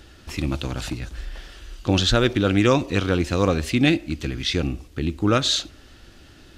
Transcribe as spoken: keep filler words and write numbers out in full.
cinematografía. Como se sabe, Pilar Miró es realizadora de cine y televisión, películas